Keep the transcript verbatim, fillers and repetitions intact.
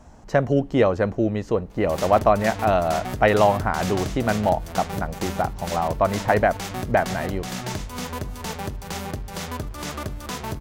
แชมพูเกี่ยวแชมพูมีส่วนเกี่ยวแต่ว่าตอนนี้เอ่อไปลองหาดูที่มันเหมาะกับหนังศีรษะของเราตอนนี้ใช้แบบแบบไหนอยู่